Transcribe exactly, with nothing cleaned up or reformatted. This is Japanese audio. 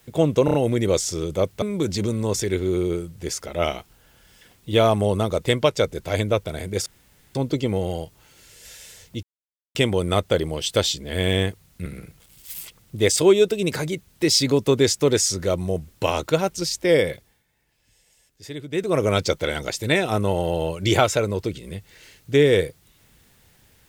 コントのオムニバスだった全部自分のセリフですから、いやもうなんかテンパっちゃって大変だったね。でその時も一見棒になったりもしたしね、うん、でそういう時に限って仕事でストレスがもう爆発してセリフ出てこなくなっちゃったりなんかしてね、あのリハーサルの時にね。で